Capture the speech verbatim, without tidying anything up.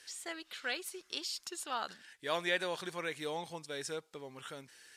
So wie crazy ist das, Mann? Ja, und jeder, der ein bisschen von der Region kommt, weiss etwa, wo wir können